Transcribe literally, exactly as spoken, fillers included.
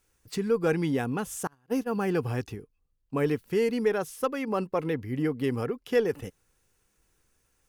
पछिल्लो गर्मी याममा साह्रै रमाइलो भएथ्यो। मैले फेरि मेरा सबै मनपर्ने भिडियो गेमहरू खेलेथेँ।